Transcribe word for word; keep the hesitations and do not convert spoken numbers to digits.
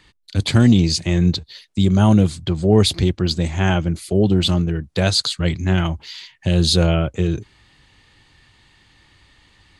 attorneys and the amount of divorce papers they have and folders on their desks right now has uh, is,